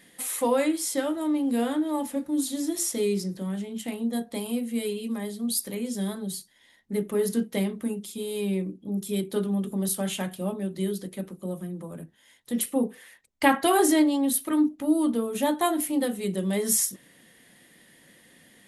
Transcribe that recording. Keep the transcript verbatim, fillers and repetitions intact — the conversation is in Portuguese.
Foi, se eu não me engano, ela foi com uns dezesseis, então a gente ainda teve aí mais uns três anos depois do tempo em que, em que todo mundo começou a achar que, oh meu Deus, daqui a pouco ela vai embora. Então, tipo, quatorze aninhos para um poodle já tá no fim da vida, mas